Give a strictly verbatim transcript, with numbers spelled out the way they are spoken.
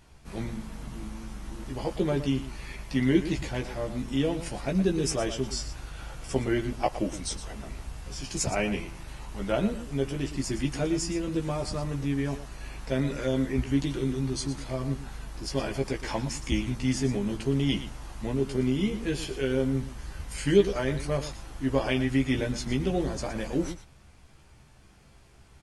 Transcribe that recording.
um überhaupt einmal die, die Möglichkeit haben, ihr vorhandenes Leistungsvermögen abrufen zu können. Das ist das eine. Und dann natürlich diese vitalisierenden Maßnahmen, die wir dann ähm, entwickelt und untersucht haben, das war einfach der Kampf gegen diese Monotonie. Monotonie ist, ähm, führt einfach über eine Vigilanzminderung, also eine Auf